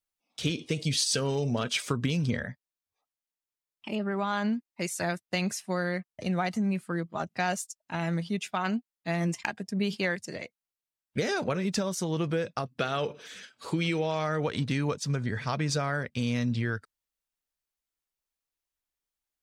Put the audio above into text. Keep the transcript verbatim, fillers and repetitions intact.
Kate, thank you so much for being here. Hey, everyone. Hey, Seth. Thanks for inviting me for your podcast. I'm a huge fan and happy to be here today. Yeah. Why don't you tell us a little bit about who you are, what you do, what some of your hobbies are, and your